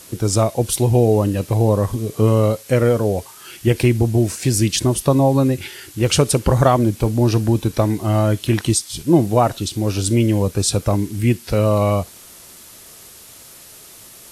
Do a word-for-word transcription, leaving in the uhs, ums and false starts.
за обслуговування того ер ер о, який би був фізично встановлений. Якщо це програмний, то може бути там кількість, ну, вартість може змінюватися там від